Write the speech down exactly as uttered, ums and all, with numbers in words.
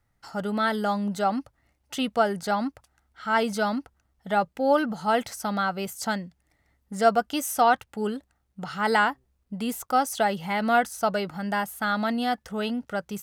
हरूमा long jump, triple jump, high jump र पोल vault समावेश छन्, जबकि सट पुट, भाला, डिस्कस र ह्यामर सबैभन्दा सामान्य थ्रोइङ प्रतिस्पर्धाहरू हुन्।